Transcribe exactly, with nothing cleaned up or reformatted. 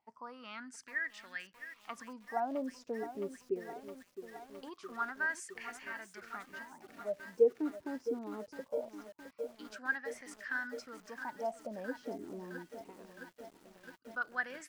physically and spiritually, as we've grown in Street View Spirit. Each one of us has had a different journey, with different personal obstacles. Each one of us has come to a different destination along this path. But what is